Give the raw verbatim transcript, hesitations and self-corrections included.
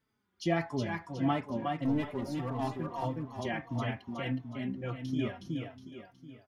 Jacqueline, Jacqueline Michael, Michael, and Nicholas were often called Jack, Mike, and, and Nokia.